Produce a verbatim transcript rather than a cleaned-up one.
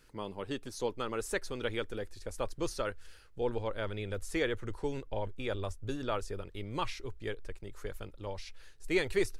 Man har hittills sålt närmare sexhundra helt elektriska stadsbussar. Volvo har även inlett serieproduktion av ellastbilar sedan i mars, uppger teknikchefen Lars Stenqvist.